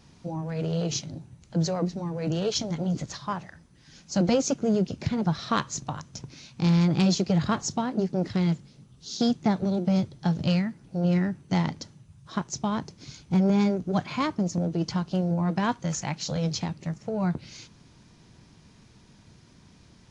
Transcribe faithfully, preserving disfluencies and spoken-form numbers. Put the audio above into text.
more radiation, absorbs more radiation, that means it's hotter. So basically you get kind of a hot spot. And as you get a hot spot, you can kind of heat that little bit of air near that hot spot. And then what happens, and we'll be talking more about this actually in chapter four,